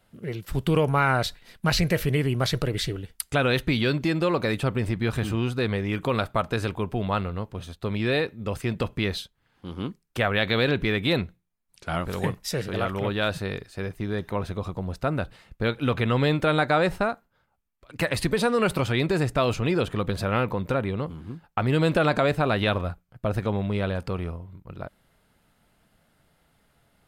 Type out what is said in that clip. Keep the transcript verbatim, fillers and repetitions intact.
el futuro más, más indefinido y más imprevisible. Claro, Espi, yo entiendo lo que ha dicho al principio Jesús de medir con las partes del cuerpo humano, ¿no? Pues esto mide doscientos pies, uh-huh. que habría que ver el pie de quién. Claro. Pero bueno, sí, eso ya claro. luego ya se, se decide cuál se coge como estándar. Pero lo que no me entra en la cabeza... Que estoy pensando en nuestros oyentes de Estados Unidos, que lo pensarán al contrario, ¿no? Uh-huh. A mí no me entra en la cabeza la yarda. Me parece como muy aleatorio. La...